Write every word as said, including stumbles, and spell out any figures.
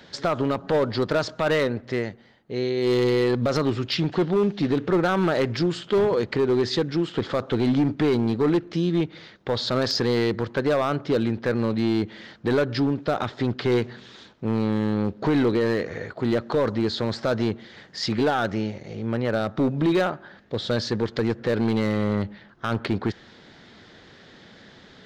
stato un appoggio trasparente e basato su cinque punti del programma. È giusto, e credo che sia giusto, il fatto che gli impegni collettivi possano essere portati avanti all'interno di, della Giunta affinché mh, quello che, quegli accordi che sono stati siglati in maniera pubblica possano essere portati a termine anche in questo